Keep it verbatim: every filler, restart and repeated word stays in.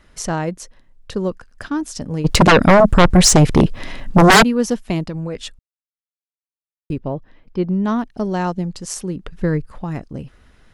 Besides, to look constantly to their own proper safety. Milady was a phantom which people did not allow them to sleep very quietly.